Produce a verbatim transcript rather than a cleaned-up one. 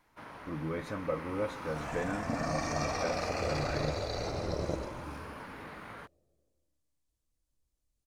Produeixen verdures que es venen en els mercats de maig.